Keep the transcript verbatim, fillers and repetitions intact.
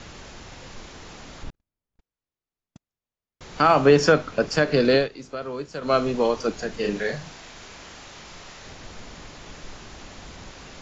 हाँ बेशक अच्छा खेले इस बार, रोहित शर्मा भी बहुत अच्छा खेल रहे हैं।